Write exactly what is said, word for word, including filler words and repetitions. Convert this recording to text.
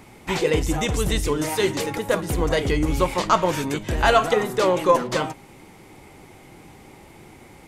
Puis qu'elle a été déposée sur le seuil de cet établissement d'accueil aux enfants abandonnés alors qu'elle n'était encore qu'un